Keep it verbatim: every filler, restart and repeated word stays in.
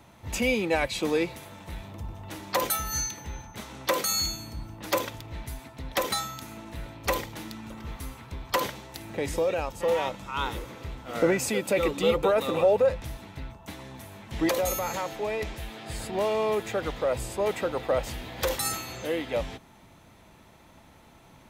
Teen, actually. Okay, slow down, slow down. High. Let me see you take a deep breath and hold it. Breathe out about halfway. Slow trigger press, slow trigger press. There you go.